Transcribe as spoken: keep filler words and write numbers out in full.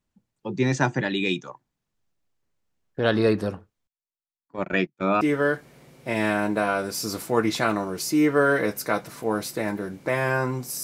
¿O tienes a Feraligatr? Feraligatr. Correcto. Receiver, and uh, this is a forty channel receiver. It's got the four standard bands.